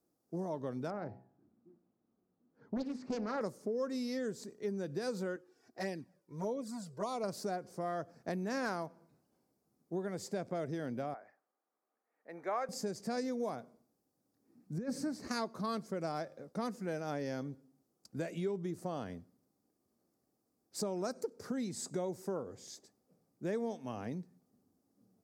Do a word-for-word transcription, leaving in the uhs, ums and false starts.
we're all going to die. We just came out of forty years in the desert, and Moses brought us that far, and now we're going to step out here and die. And God says, tell you what, this is how confident I, confident I am that you'll be fine. So let the priests go first. They won't mind.